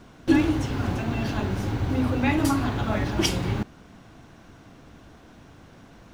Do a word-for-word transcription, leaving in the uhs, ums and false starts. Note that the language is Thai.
น่าอิจฉาจังเลยค่ะมีคุณแม่ทำอาหารอร่อยค่ะ